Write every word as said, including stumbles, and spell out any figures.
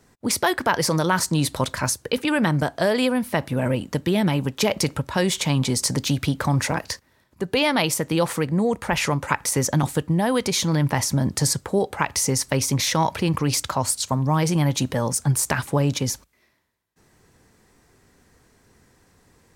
We spoke about this on the last news podcast, but if you remember, earlier in February, the B M A rejected proposed changes to the G P contract. The B M A said the offer ignored pressure on practices and offered no additional investment to support practices facing sharply increased costs from rising energy bills and staff wages.